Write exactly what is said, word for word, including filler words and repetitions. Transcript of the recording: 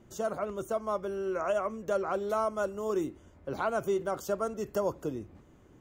شرح المسمى بالعمدة العلامة النوري الحنفي النقشبندي التوكلي.